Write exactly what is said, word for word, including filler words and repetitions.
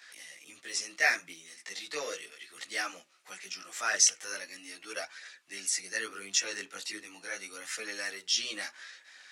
eh, impresentabili nel territorio. Ricordiamo, qualche giorno fa è saltata la candidatura del segretario provinciale del Partito Democratico Raffaele La Regina,